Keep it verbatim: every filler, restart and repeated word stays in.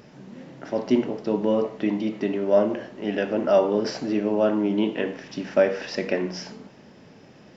fourteen October twenty twenty-one, eleven hours, zero one minute and fifty-five seconds.